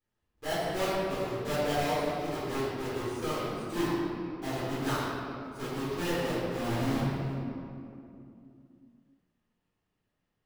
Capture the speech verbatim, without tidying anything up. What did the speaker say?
That's one thing, but that also was with his sons too, and it did not. So he said that.